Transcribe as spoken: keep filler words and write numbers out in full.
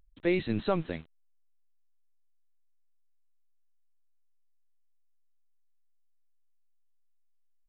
Space in something.